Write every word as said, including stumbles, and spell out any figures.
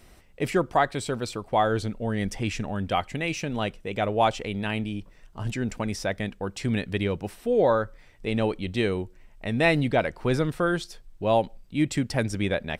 If your practice service requires an orientation or indoctrination, like they got to watch a ninety, one hundred twenty second or two minute video before they know what you do, and then you got to quiz them first, well, YouTube tends to be that next